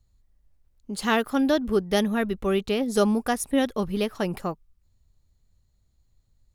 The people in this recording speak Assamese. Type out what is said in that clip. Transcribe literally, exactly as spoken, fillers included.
ঝাৰখণ্ডত ভোটদান হোৱাৰ বিপৰীতে জম্মু কাশ্মীৰত অভিলেখ সংখ্যক